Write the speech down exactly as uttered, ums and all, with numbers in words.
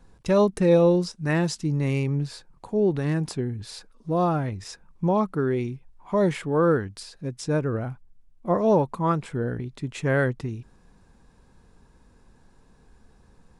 Telltales, nasty names, cold answers, lies, mockery, harsh words, et cetera, are all contrary to charity.